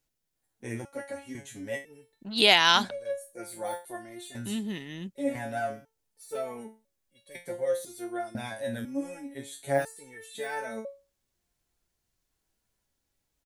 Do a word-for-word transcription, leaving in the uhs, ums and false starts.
they look like a huge mitten. Yeah. You know, those, those rock formations. Mm-hmm. And um, so you take the horses around that, and the moon is casting your shadow